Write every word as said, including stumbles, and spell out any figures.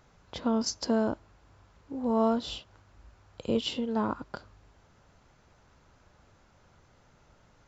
Just wash each lock.